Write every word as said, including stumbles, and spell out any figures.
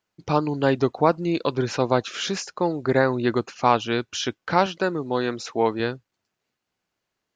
panu najdokładniej odrysować wszystką grę jego twarzy przy każdem mojem słowie.